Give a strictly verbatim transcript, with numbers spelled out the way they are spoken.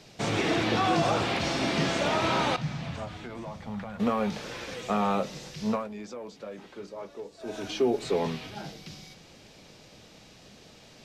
I feel like I'm about nine, uh, nine years old today because I've got sort of shorts on.